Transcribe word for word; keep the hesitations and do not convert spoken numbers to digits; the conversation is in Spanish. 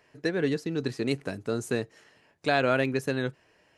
Pero yo soy nutricionista, entonces, claro, ahora ingresé en el